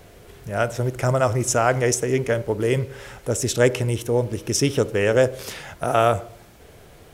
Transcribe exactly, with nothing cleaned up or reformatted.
Ja, somit kann man auch nicht sagen, da ist da irgendein Problem, dass die Strecke nicht ordentlich gesichert wäre. Äh,